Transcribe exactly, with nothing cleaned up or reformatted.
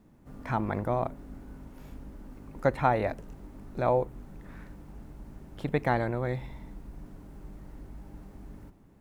ทำมันก็ก็ใช่อ่ะแล้วคิดไปไกลแล้วนะเว้ย